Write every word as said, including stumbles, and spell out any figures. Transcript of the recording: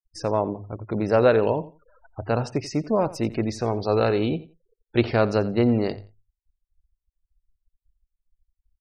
sa vám ako keby zadarilo. A teraz tých situácií, kedy sa vám zadarí, prichádza denne.